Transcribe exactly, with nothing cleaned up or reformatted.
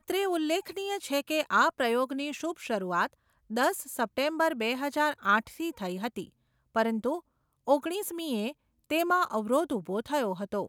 અત્રે ઉલ્લેખનીય છે કે આ પ્રયોગની શુભ શરૂઆત દસ સપ્ટેમ્બર બે હજાર આઠથી થઈ હતી, પરંતુ ઓગણીસમીએ તેમાં અવરોધ ઊભો થયો હતો.